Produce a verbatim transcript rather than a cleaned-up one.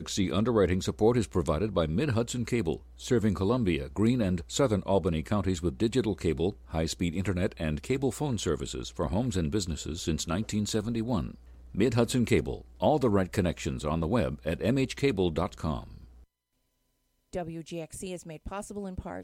C underwriting support is provided by Mid-Hudson Cable, serving Columbia, Greene, and southern Albany counties with digital cable, high-speed internet, and cable phone services for homes and businesses since nineteen seventy-one. Mid-Hudson Cable, all the right connections on the web at m h cable dot com. W G X C is made possible in part